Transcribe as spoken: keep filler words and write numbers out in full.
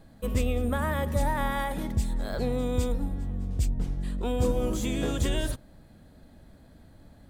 Be my guide. Mm-hmm. Won't you just